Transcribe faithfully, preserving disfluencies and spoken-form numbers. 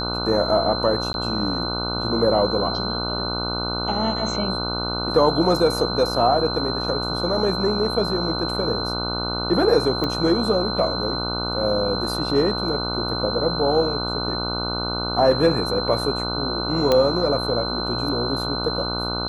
Tem a, a parte de, de numeral do lado. Ah, sim. Então algumas dessa, dessa área também deixaram de funcionar, mas nem, nem fazia muita diferença. E beleza, eu continuei usando e tal, né? Uh, desse jeito, né? Porque o teclado era bom, não sei o quê. Aí beleza, aí passou tipo um ano, ela foi lá e vomitou de novo em cima do teclado.